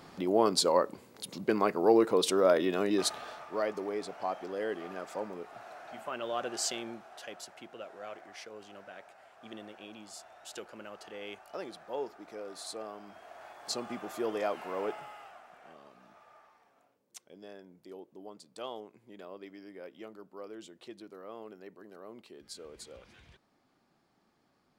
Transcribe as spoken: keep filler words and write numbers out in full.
One, so it's been like a roller coaster ride, you know, you just ride the waves of popularity and have fun with it. You find a lot of the same types of people that were out at your shows, you know, back even in the eighties, still coming out today? I think it's both, because um, some people feel they outgrow it, um, and then the old, the ones that don't, you know, they've either got younger brothers or kids of their own, and they bring their own kids, so it's a